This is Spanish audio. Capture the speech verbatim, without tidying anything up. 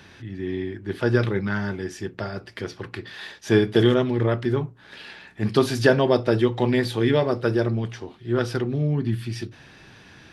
y de, de fallas renales y hepáticas, porque se deteriora muy rápido. Entonces ya no batalló con eso, iba a batallar mucho, iba a ser muy difícil